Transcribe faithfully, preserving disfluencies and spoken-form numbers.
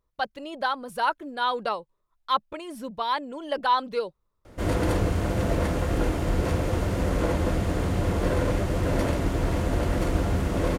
ਪਤਨੀ ਦਾ ਮਜ਼ਾਕ ਨਾ ਉਡਾਓ। ਆਪਣੀ ਜ਼ੁਬਾਨ ਨੂੰ ਲਗਾਮ ਦਿਓ।